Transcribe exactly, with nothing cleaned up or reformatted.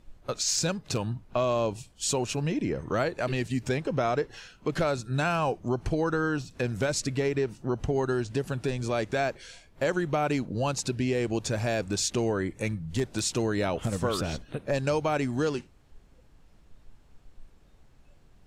a symptom of social media, right? I mean, if you think about it, because now reporters, investigative reporters, different things like that, everybody wants to be able to have the story and get the story out one hundred percent first. And nobody really